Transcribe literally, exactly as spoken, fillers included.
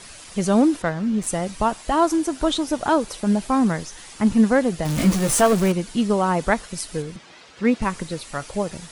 His own firm, he said, bought thousands of bushels of oats from the farmers and converted them into the celebrated Eagle Eye breakfast food, three packages for a quarter.